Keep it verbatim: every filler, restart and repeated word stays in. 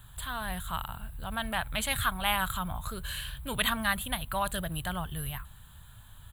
ใช่ค่ะแล้วมันแบบไม่ใช่ครั้งแรกอะค่ะหมอคือหนูไปทำงานที่ไหนก็เจอแบบนี้ตลอดเลยอะ